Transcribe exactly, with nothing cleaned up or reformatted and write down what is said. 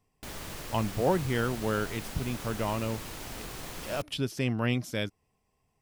on board here, where it's putting Cardano up to the same ranks as